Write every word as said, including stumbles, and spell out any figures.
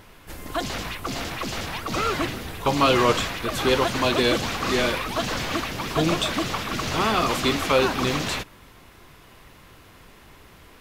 Komm mal, Rod. Jetzt wäre doch mal der, der Punkt. Ah, auf jeden Fall nimmt